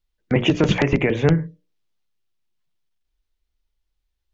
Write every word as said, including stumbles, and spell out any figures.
Mačči d taṣebḥit igerrzen?